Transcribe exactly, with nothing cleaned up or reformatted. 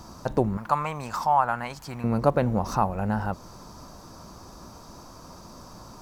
ตะตุ่มมันก็ไม่มีข้อแล้วนะอีกทีนึงมันก็เป็นหัวเข่าแล้วนะครับ